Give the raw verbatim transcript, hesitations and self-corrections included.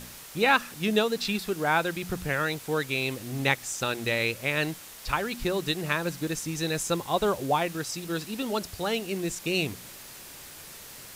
Yeah, you know the Chiefs would rather be preparing for a game next Sunday, and Tyreek Hill didn't have as good a season as some other wide receivers, even ones playing in this game.